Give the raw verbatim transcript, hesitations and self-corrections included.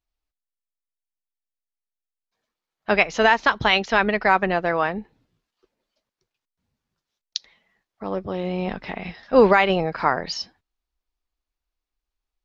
Okay, so that's not playing, so I'm going to grab another one. Rollerblading, okay. Oh, riding in cars.